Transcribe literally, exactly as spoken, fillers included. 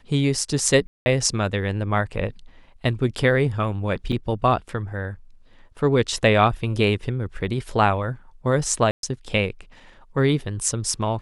He used to sit by his mother in the market, and would carry home what people bought from her, for which they often gave him a pretty flower, or a slice of cake, or even some small